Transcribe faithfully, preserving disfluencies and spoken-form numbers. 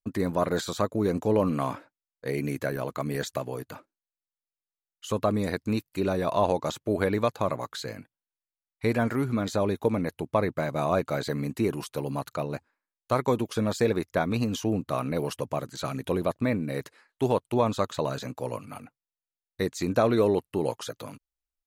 Tien varressa sakujen kolonnaa, ei niitä jalkamies tavoita. Sotamiehet Nikkilä ja Ahokas puhelivat harvakseen. Heidän ryhmänsä oli komennettu pari päivää aikaisemmin tiedustelumatkalle, tarkoituksena selvittää, mihin suuntaan neuvostopartisaanit olivat menneet tuhottuaan saksalaisen kolonnan. Etsintä oli ollut tulokseton.